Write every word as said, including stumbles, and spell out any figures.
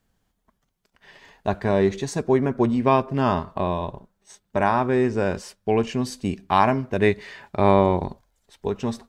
Tak ještě se pojďme podívat na uh, zprávy ze společnosti A R M, tedy uh, společnost